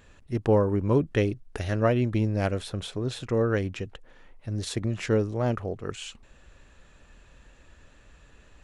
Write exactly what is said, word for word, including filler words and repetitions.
It bore a remote date, the handwriting being that of some solicitor or agent, and the signature of the landholders.